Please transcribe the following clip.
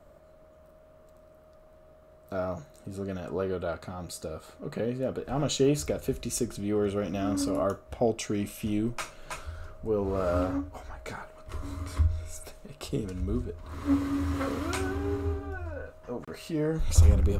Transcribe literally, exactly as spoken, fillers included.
Oh, he's looking at Lego dot com stuff. Okay, yeah, but Alma Chase got fifty-six viewers right now, so our paltry few will, uh, oh my god, I can't even move it. Over here, so I gotta be able